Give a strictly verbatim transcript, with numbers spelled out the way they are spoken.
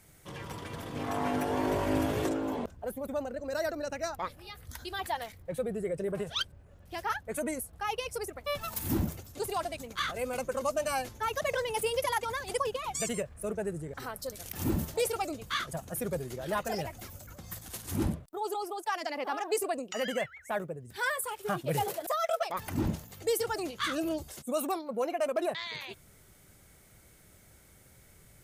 अरे सुबह सुबह मरने को मेरा ऑटो मिला था क्या? भैया डीमार्ट जाना है। एक सौ बीस दीजिएगा, चलिए बैठिए। क्या कहा? एक सौ बीस। काय के एक सौ बीस रुपए? दूसरी ऑटो देख लेंगे। अरे मैडम पेट्रोल बहुत महंगा है। काय का पेट्रोल महंगा? सीएनजी चलाते हो ना? ये देखो ये क्या है? ठीक है सौ रुपए दे दीजिएगा। हाँ चलेगा। बीस रुपए दूंगी। अच्छा अस्सी रुपए दे दीजिएगा। ये आपका मेरा रोज रोज रोज का आना जाना रहता है, मैं बीस रुपए दूंगी। अच्छा ठीक है साठ रुपए दे दीजिए। हाँ साठ रुपए चलो चलो साठ रुपए बीस रुपए दूंगी। सुबह सुबह बोनी का टाइम है, बढ़िया।